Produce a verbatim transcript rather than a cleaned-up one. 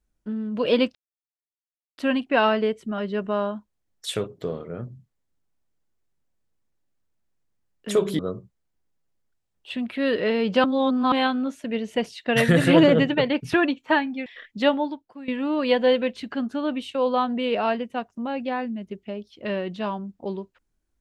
Hmm, bu elektronik bir alet mi acaba? Çok doğru. Çok iyi. Ee, Çünkü e, cam olmayan nasıl biri ses çıkarabilir? Yani dedim elektronikten gir. Cam olup kuyruğu ya da böyle çıkıntılı bir şey olan bir alet aklıma gelmedi pek. E, cam olup.